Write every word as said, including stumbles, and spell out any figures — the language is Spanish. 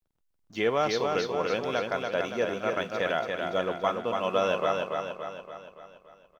Lleva sobre su borrén la cantarilla de una ranchera, y galopando no la derrama.